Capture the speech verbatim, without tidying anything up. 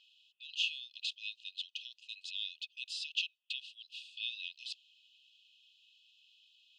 Won't you explain things or talk things out? It's such a different feeling.